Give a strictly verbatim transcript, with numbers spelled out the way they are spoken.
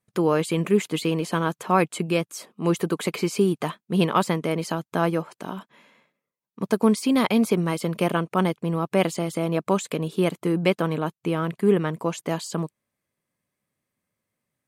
Tuoisin rystysiini sanat hard to get muistutukseksi siitä, mihin asenteeni saattaa johtaa. Mutta kun sinä ensimmäisen kerran panet minua perseeseen ja poskeni hiertyy betonilattiaan kylmän kosteassa, mutta